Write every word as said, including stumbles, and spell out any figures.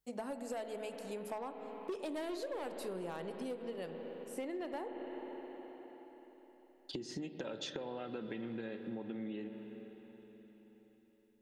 daha güzel yemek yiyeyim falan. Bir enerjim artıyor yani diyebilirim. Senin neden? Kesinlikle açık havalarda benim de modum yer